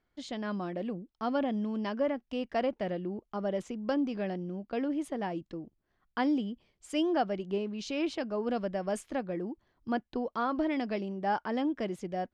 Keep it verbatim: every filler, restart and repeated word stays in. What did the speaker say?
ಪ್ರದರ್ಶನ ಮಾಡಲು ಅವರನ್ನು ನಗರಕ್ಕೆ ಕರೆತರಲು ಅವರ ಸಿಬ್ಬಂದಿಗಳನ್ನು ಕಳುಹಿಸಲಾಯಿತು, ಅಲ್ಲಿ ಸಿಂಗ್ ಅವರಿಗೆ ವಿಶೇಷ ಗೌರವದ ವಸ್ತ್ರಗಳು ಮತ್ತು ಆಭರಣಗಳಿಂದ ಅಲಂಕರಿಸಿದ